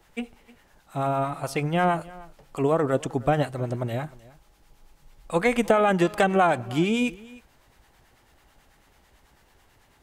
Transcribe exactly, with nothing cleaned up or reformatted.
uh, asingnya keluar udah cukup banyak teman-teman ya. Oke, kita lanjutkan lagi.